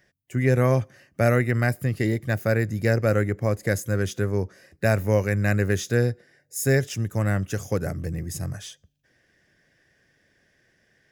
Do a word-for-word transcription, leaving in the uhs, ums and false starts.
توی راه برای متنی که یک نفر دیگر برای پادکست نوشته و در واقع ننوشته سرچ میکنم که خودم بنویسمش.